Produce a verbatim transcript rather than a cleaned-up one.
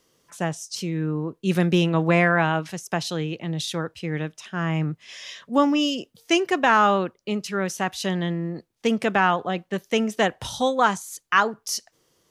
access to even being aware of, especially in a short period of time. When we think about interoception and think about like the things that pull us out